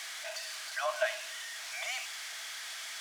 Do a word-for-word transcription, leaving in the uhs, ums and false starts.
le online. Mi